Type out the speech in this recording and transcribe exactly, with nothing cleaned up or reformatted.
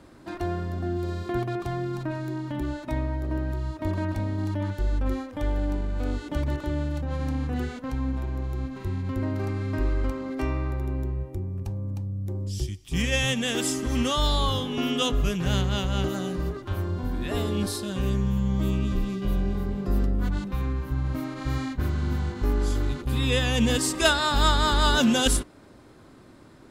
Si tienes un hondo penar, piensa en mí. Si tienes ganas